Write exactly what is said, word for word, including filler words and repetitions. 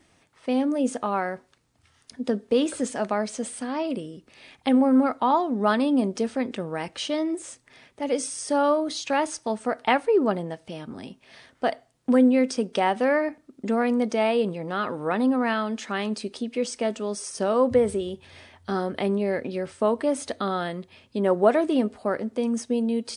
Families are the basis of our society. And when we're all running in different directions, that is so stressful for everyone in the family. But when you're together during the day and you're not running around trying to keep your schedule so busy, um, and you're you're focused on, you know, what are the important things we need to